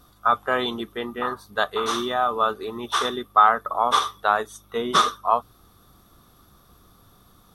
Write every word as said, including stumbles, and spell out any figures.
After independence, the area was initially part of the state of